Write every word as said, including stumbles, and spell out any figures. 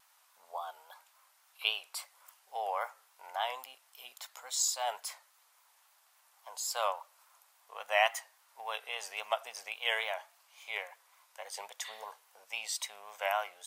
one eight, or ninety-eight percent. And so, that what is the, is the area here that is in between these two values.